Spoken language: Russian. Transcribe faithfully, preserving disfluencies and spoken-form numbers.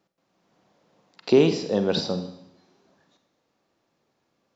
кейс эмерсон